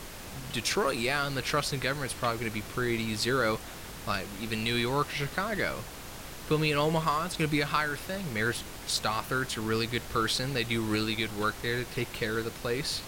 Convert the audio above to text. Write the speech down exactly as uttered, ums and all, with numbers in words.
Detroit, yeah, and the trust in government is probably going to be pretty zero. Like even New York or Chicago. Put me in Omaha, it's going to be a higher thing. Mayor Stothart's a really good person. They do really good work there to take care of the place.